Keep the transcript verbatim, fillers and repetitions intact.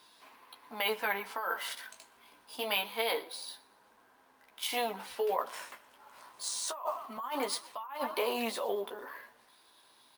May thirty-first, he made his. June fourth. So, mine is five days older.